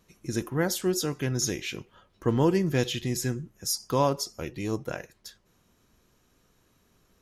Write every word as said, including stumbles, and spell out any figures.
is a grassroots organization promoting veganism as God's ideal diet.